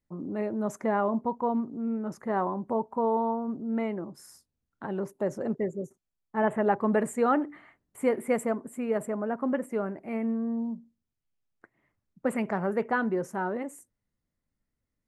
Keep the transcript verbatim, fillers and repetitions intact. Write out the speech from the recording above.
me- nos quedaba un poco, nos quedaba un poco menos a los pesos, en pesos. Al hacer la conversión, si, si hacíamos, si hacíamos la conversión en, pues en casas de cambio, ¿sabes?